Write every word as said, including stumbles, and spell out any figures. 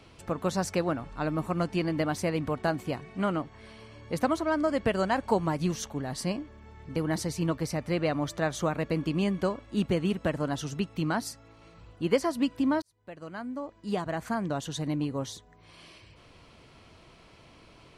por cosas que, bueno, a lo mejor no tienen demasiada importancia. No, no. Estamos hablando de perdonar con mayúsculas, ¿eh? De un asesino que se atreve a mostrar su arrepentimiento y pedir perdón a sus víctimas, y de esas víctimas perdonando y abrazando a sus enemigos.